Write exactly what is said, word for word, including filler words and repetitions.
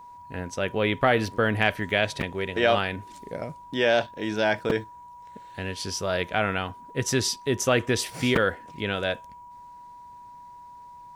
And it's like, well, you probably just burn half your gas tank waiting yep. in line. Yeah. Yeah, exactly. And it's just like, I don't know. It's just, it's like this fear, you know, that